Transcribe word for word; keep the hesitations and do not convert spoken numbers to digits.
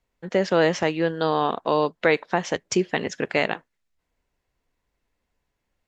antes o desayuno o breakfast at Tiffany's, creo que era.